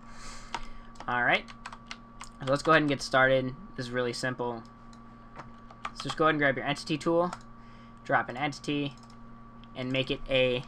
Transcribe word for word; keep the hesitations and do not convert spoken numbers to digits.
Alright, so let's go ahead and get started. This is really simple. So just go ahead and grab your entity tool, drop an entity, and make it a